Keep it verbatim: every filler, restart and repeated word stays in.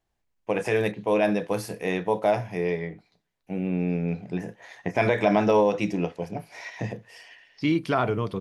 por ser un equipo grande, pues eh, Boca eh, mm, les- están reclamando títulos, pues, ¿no? Sí, claro, no,